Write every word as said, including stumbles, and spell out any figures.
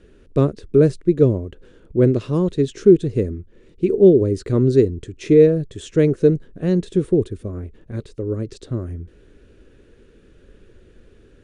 But, blessed be God, when the heart is true to him, he always comes in to cheer, to strengthen, and to fortify at the right time.